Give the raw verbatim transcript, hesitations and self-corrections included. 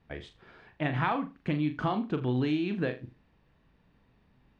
Christ. And how can you come to believe that